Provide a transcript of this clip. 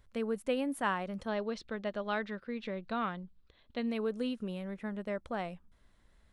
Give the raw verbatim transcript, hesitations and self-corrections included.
They would stay inside until I whispered that the larger creature had gone. Then they would leave me and return to their play.